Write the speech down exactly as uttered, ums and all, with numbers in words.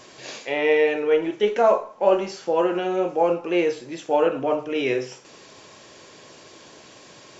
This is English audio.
and when you take out all these foreigner born players these foreign born players